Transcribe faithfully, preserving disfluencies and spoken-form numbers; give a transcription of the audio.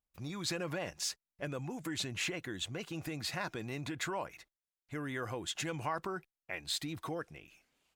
news and events, and the movers and shakers making things happen in Detroit. Here are your hosts, Jim Harper and Steve Courtney.